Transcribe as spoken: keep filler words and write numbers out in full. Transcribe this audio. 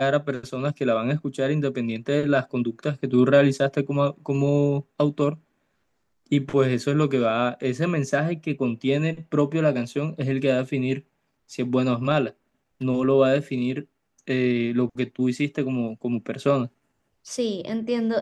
a personas que la van a escuchar independiente de las conductas que tú realizaste como, como autor. Y pues eso es lo que va, ese mensaje que contiene propio la canción es el que va a definir si es buena o es mala. No lo va a definir eh, lo que tú hiciste como, como persona. Sí, entiendo.